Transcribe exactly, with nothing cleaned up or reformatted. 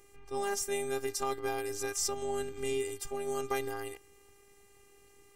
The last thing that they talk about is that someone made a twenty-one by nine